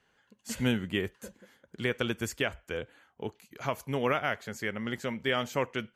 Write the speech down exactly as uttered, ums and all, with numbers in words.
smugit, letat lite skatter och haft några actionscener, men liksom The Uncharted